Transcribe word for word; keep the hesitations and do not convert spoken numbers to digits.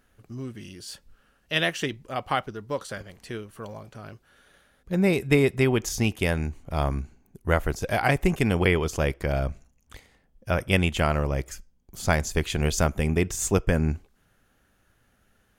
movies, and actually uh, popular books, I think, too, for a long time. And they, they, they would sneak in um, reference. I think in a way it was like uh, uh, any genre, like science fiction or something. They'd slip in